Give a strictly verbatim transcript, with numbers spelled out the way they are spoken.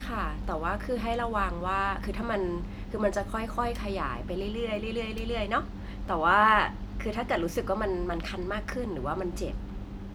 ค่ะ แต่ว่าคือให้ระวังว่า คือถ้ามัน คือมันจะค่อย ๆ ขยายไปเรื่อย ๆ เรื่อย ๆ เรื่อย ๆ เนาะ แต่ว่าคือถ้าเกิดรู้สึกว่ามัน มันคันมากขึ้น หรือว่ามันเจ็บ